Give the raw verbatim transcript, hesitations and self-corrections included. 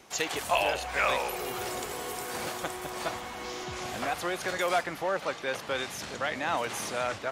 take it. Oh, no. And that's where it's going to go back and forth like this, but it's right now it's uh,